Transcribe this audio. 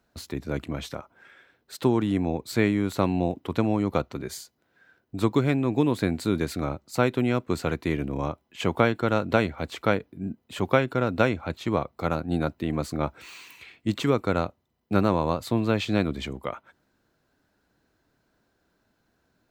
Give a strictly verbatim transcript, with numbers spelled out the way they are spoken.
させていただきました。ストーリーも声優さんもとても良かったです。続編のごの線にですが、サイトにアップされているのは初回からだいはちかい、初回からだいはちわからになっていますが、いちわからななわは存在しないのでしょうか。